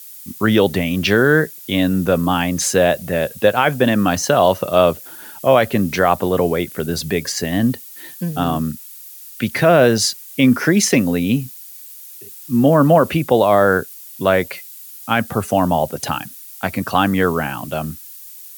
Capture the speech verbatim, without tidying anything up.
real danger in the mindset that that I've been in myself of, oh, I can drop a little weight for this big sin. Mm-hmm. Um, because increasingly, more and more people are like, I perform all the time. I can climb year round. I'm